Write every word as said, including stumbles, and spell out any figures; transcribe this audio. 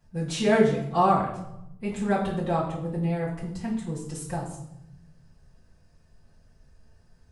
The Clergy art, interrupted the doctor with an air of contemptuous disgust.